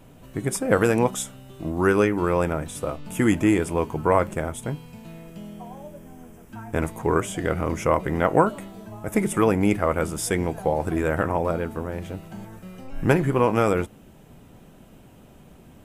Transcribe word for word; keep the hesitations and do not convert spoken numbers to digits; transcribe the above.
You can see everything looks really, really nice though. Q E D is local broadcasting. And of course, you got Home Shopping Network. I think it's really neat how it has the signal quality there and all that information. Many people don't know there's